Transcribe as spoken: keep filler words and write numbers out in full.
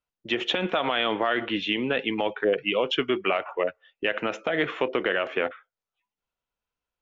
"Dziewczęta mają wargi zimne i mokre i oczy wyblakłe, jak na starych fotografiach."